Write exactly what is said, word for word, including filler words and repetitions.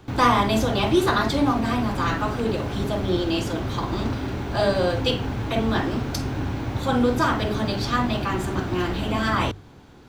แต่ในส่วนนี้พี่สามารถช่วยน้องได้นะจ๊ะก็คือเดี๋ยวพี่จะมีในส่วนของเอ่อติดเป็นเหมือนคนรู้จักเป็นคอนเนคชั่นในการสมัครงานให้ได้